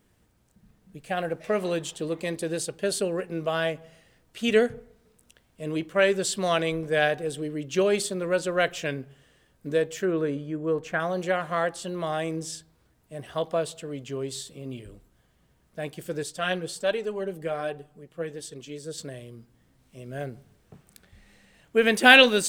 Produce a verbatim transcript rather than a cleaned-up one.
We count it a privilege to look into this epistle written by Peter, and we pray this morning that as we rejoice in the resurrection, that truly you will challenge our hearts and minds and help us to rejoice in you. Thank you for this time to study the Word of God. We pray this in Jesus' name. Amen. We've entitled this